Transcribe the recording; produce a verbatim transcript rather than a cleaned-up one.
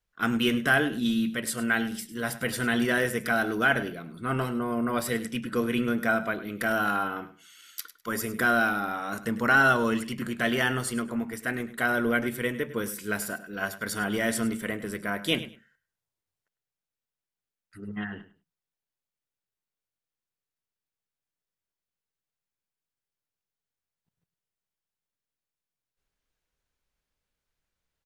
ambiental y personal, las personalidades de cada lugar, digamos, ¿no? No, no, no va a ser el típico gringo en cada, pa- en cada, pues en cada temporada o el típico italiano, sino como que están en cada lugar diferente, pues las, las personalidades son diferentes de cada quien. Genial.